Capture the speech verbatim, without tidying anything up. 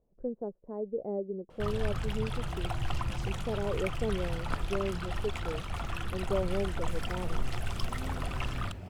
Princess tied the egg in the corner of her handkerchief and set out with Sunrise, wearing her sister, and go home to her father.